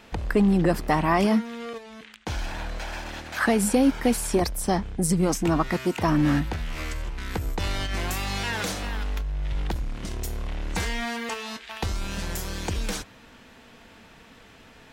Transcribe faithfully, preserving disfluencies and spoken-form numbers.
Книга вторая. Хозяйка сердца звездного капитана.